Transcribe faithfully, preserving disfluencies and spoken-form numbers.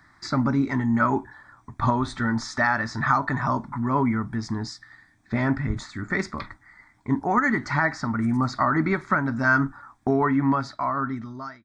somebody in a note or post or in status, and how it can help grow your business fan page through Facebook. In order to tag somebody, you must already be a friend of them, or you must already like